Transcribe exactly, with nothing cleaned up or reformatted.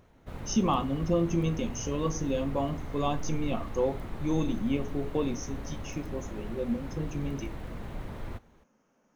西马农村居民点是俄罗斯联邦弗拉基米尔州尤里耶夫波利斯基区所属的一个农村居民点。